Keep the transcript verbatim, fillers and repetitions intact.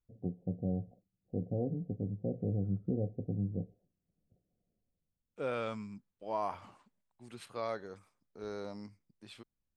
zweitausend, zweitausendzwei, zweitausendvier oder zweitausendsechs? Ähm, boah, gute Frage. Ähm, ich